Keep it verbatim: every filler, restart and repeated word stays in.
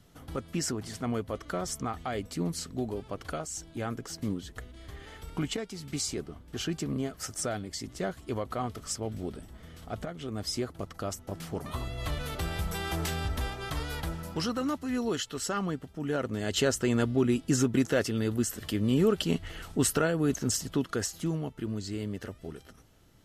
Подписывайтесь на мой подкаст на iTunes, Google Podcasts, Яндекс.Мьюзик. Включайтесь в беседу, пишите мне в социальных сетях и в аккаунтах «Свободы», а также на всех подкаст-платформах. Уже давно повелось, что самые популярные, а часто и наиболее изобретательные выставки в Нью-Йорке устраивает Институт костюма при музее Метрополитен.